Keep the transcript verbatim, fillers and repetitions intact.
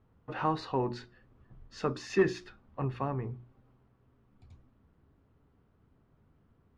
households subsist on farming.